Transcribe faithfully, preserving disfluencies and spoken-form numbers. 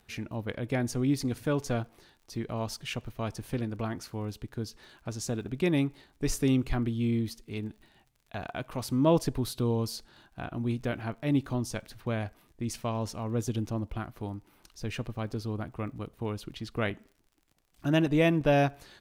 of it. Again, so we're using a filter to ask Shopify to fill in the blanks for us because, as I said at the beginning, this theme can be used in uh, across multiple stores uh, and we don't have any concept of where these files are resident on the platform. So Shopify does all that grunt work for us, which is great. And then at the end there,